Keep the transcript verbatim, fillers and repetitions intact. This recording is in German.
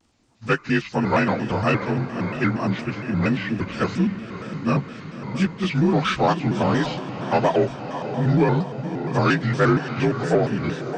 weggehst von reiner Unterhaltung im Filmanstrich, die Menschen betreffen, ne, gibt es nur noch Schwarz und Weiß, aber auch nur, weil die Welt so geworden ist.